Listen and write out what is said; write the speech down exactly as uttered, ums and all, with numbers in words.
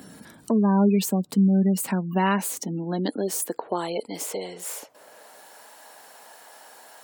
Allow yourself to notice how vast and limitless the quietness is.